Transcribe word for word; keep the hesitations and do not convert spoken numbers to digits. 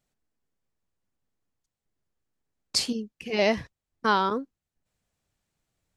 ठीक है। हाँ।